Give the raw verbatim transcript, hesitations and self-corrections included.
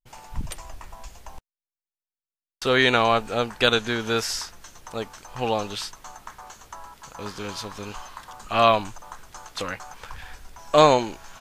So, you know, I've, I've got to do this, like, hold on, just, I was doing something, um, sorry, um,